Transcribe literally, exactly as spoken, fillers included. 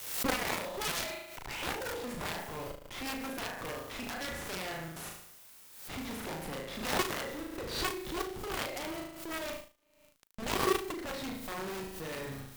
So, like, Heather is that girl. She is just that girl. She understands. She just gets it. She gets it. She gets it. And it's like, maybe it's because she's always been